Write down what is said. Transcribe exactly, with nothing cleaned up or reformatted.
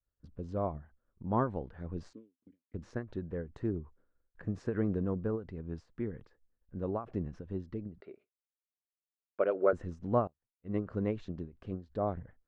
was bizarre, marveled how his soul consented thereto, considering the nobility of his spirit and the loftiness of his dignity. But it was his love and inclination to the king's daughter